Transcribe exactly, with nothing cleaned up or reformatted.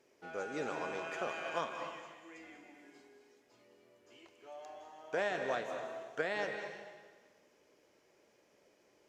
But, you know, I mean, come on. Bad wife. Bad.